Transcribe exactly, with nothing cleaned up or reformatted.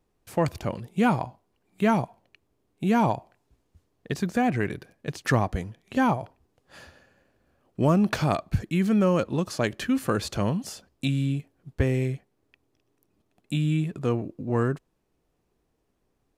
Fourth tone, yow, yow, yow. It's exaggerated. It's dropping, yow. One cup, even though it looks like two first tones, E, be, E, the word,